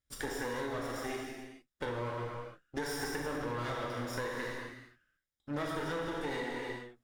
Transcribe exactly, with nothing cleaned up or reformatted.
que se lenguas así, pero dioses que estén controlados, no sé. No es que siento que